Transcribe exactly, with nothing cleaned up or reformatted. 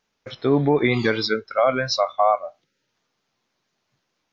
Vertubo in der zentralen Sahara.